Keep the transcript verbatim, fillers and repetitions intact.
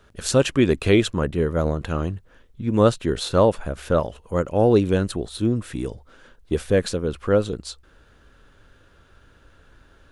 If such be the case, my dear Valentine, you must yourself have felt, or at all events will soon feel, the effects of his presence.